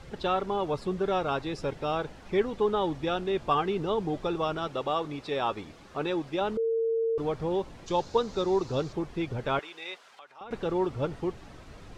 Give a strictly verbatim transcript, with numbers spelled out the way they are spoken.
ચારમાં વસુંધરા રાજે સરકાર ખેડૂતોના ઉદ્યાનને પાણી ન મોકલવાના દબાવ નીચે આવી અને ઉદ્યાનનો પુરવઠો ચોપન કરોડ ઘનફૂટથી ઘટાડીને અઢાર કરોડ ઘનફૂટ